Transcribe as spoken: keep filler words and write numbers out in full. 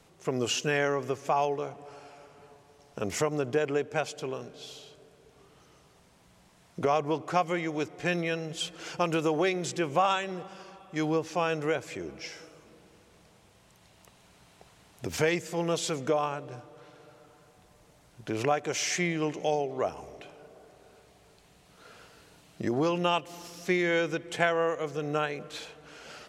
from the snare of the fowler and from the deadly pestilence. God will cover you with pinions. Under the wings divine you will find refuge. The faithfulness of God, it is like a shield all round. You will not fear the terror of the night,